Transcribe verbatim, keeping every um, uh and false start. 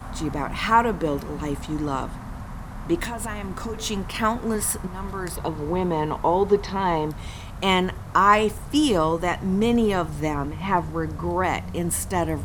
to you about how to build a life you love. Because I am coaching countless numbers of women all the time, and I feel that many of them have regret instead of